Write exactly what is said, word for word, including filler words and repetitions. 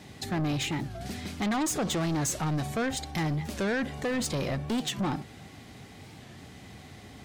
Transformation. And also join us on the first and third Thursday of each month